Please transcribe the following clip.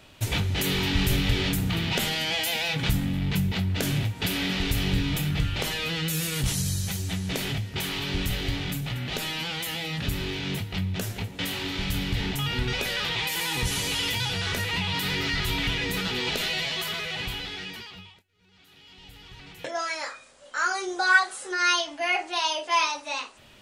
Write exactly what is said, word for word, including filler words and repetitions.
Unbox my birthday present.